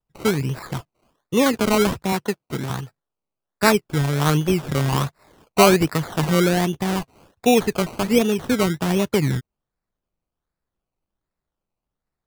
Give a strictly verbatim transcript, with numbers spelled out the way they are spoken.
sylissä. Luonto räjähtää kukkumaan. Kaikkialla on vihreää, koivikossa heleämpää, kuusikossa hieman syvempää ja tummaa.